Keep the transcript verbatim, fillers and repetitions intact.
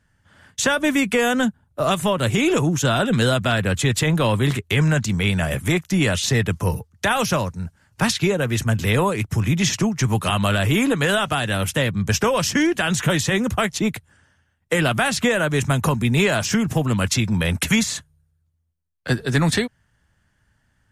Så vil vi gerne opfordre hele huset og alle medarbejdere til at tænke over, hvilke emner de mener er vigtige at sætte på dagsordenen. Hvad sker der, hvis man laver et politisk studieprogram, og lader hele medarbejderstaben bestå af syge danskere i sengepraktik? Eller hvad sker der, hvis man kombinerer asylproblematikken med en quiz? Er, er det nogle ting?